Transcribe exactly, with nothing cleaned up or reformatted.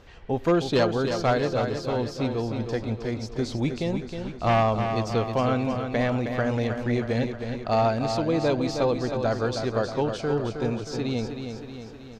Well, first, yeah, we're excited. Uh, the Soul of Seville will be taking place this weekend. Um, it's a fun, family-friendly, and free event, uh, and it's a way that we celebrate the diversity of our culture within the city and